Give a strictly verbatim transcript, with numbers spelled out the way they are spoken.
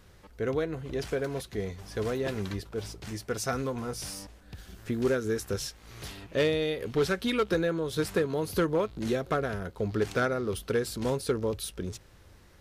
Pero bueno, ya esperemos que se vayan dispers- dispersando más figuras de estas. Eh, pues aquí lo tenemos, este Monster Bot, ya para completar a los tres Monster Bots principales.